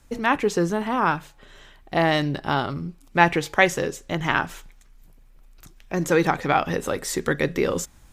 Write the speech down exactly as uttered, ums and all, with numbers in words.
mattresses in half and um, mattress prices in half. And so he talks about his like super good deals.